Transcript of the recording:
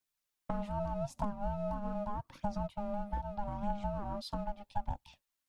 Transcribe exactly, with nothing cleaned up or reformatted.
Un journaliste à Rwanda présente une nouvelle dans la région à l'ensemble du Québec.